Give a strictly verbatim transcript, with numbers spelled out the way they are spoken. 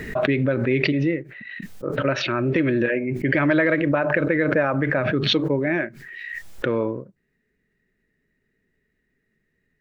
आप भी एक बार देख लीजिए तो थोड़ा शांति मिल जाएगी, क्योंकि हमें लग रहा है कि बात करते करते आप भी काफी उत्सुक हो गए हैं। तो